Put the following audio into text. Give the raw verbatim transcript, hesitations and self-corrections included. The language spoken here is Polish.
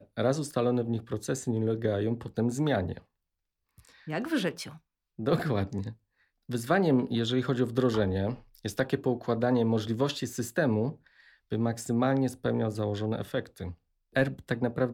raz ustalone w nich procesy nie ulegają potem zmianie. Jak w życiu. Dokładnie. Wyzwaniem, jeżeli chodzi o wdrożenie, jest takie poukładanie możliwości systemu, by maksymalnie spełniał założone efekty. E R P tak naprawdę